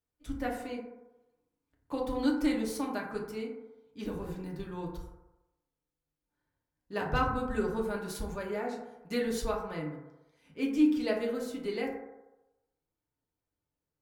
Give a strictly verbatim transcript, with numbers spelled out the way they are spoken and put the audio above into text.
Tout à fait. Quand on ôtait le sang d'un côté, il revenait de l'autre. La Barbe Bleue revint de son voyage dès le soir même et dit qu'il avait reçu des lettres